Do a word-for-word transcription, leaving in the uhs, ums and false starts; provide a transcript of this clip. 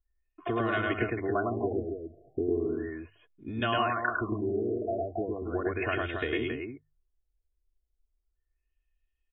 thrown out because the language is not clear what it's trying to say.